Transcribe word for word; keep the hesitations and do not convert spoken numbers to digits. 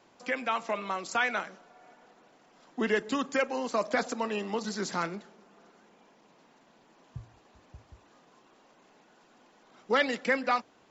came down from Mount Sinai with the two tables of testimony in Moses' hand. When he came down